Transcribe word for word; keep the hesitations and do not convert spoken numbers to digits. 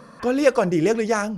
ก็เรียกก่อนดิเรียกหรือยัง